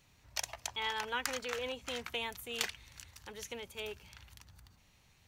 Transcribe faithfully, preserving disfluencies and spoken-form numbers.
And I'm not going to do anything fancy. I'm just going to take